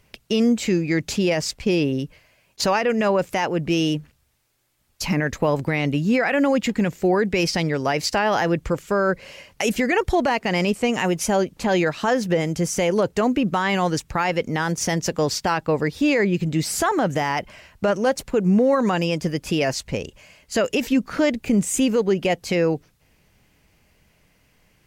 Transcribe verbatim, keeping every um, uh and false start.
into your T S P. So I don't know if that would be ten or twelve grand a year. I don't know what you can afford based on your lifestyle. I would prefer, if you're going to pull back on anything, I would tell tell your husband to say, look, don't be buying all this private nonsensical stock over here. You can do some of that, but let's put more money into the T S P. So if you could conceivably get to